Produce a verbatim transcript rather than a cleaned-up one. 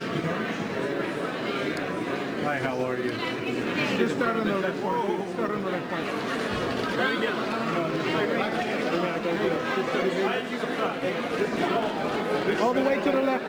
Hi, how are you? Just start on the left point. Start on the left point. Very good. All the way to the left.